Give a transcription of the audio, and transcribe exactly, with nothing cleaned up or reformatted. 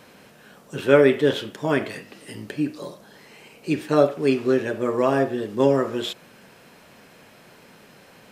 was very disappointed in people. He felt we would have arrived at more of a